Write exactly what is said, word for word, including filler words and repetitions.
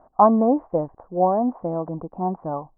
On May fifth, Warren sailed into Canso.